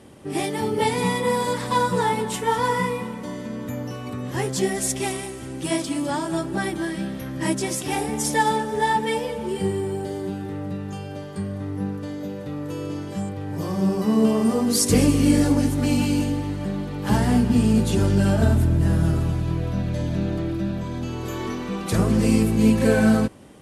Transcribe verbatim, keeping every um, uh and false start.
And no matter how I try, I just can't get you out of my mind. I just can't stop loving you. Oh, stay here with me, I need your love now. Don't leave me, girl.